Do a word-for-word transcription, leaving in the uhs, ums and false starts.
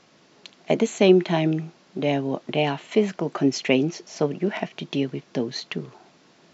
At the same time, there, were, there are physical constraints, so you have to deal with those too.